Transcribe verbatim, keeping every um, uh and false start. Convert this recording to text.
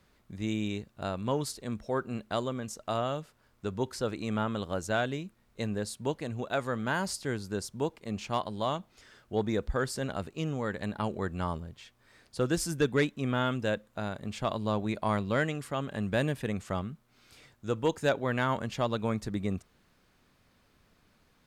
the uh, most important elements of the books of Imam al-Ghazali in this book, and whoever masters this book, inshallah, will be a person of inward and outward knowledge. So this is the great Imam that, uh, inshallah, we are learning from and benefiting from. The book that we're now, inshallah, going to begin